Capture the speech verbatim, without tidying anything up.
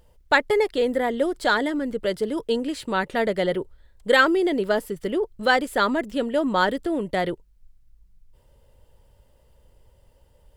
పట్టణ కేంద్రాల్లో చాలా మంది ప్రజలు ఇంగ్లీష్ మాట్లాడగలరు, గ్రామీణ నివాసితులు వారి సామర్థ్యంలో మారుతూ ఉంటారు.